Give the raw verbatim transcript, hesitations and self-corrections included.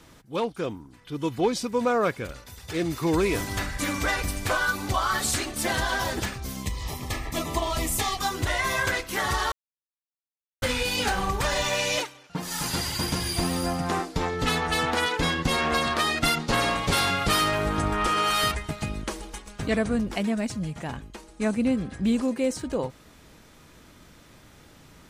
Welcome to the Voice of America in Korean. Direct from Washington, the Voice of America, V O A. 여러분 안녕하십니까? 여기는 미국의 수도